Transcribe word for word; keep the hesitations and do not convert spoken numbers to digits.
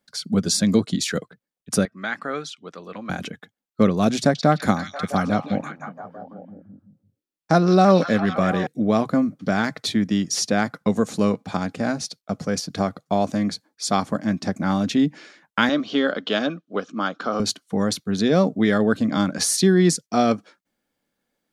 with a single keystroke. It's like macros with a little magic. Go to Logitech dot com to find out more. Hello, everybody. Welcome back to the Stack Overflow podcast, a place to talk all things software and technology. I am here again with my co-host, Forrest Brazil. We are working on a series of